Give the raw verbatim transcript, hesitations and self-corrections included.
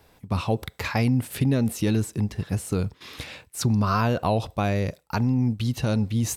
überhaupt kein finanzielles Interesse. Zumal auch bei Anbietern wie